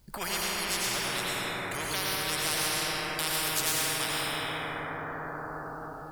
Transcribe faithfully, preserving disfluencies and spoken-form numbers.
कोही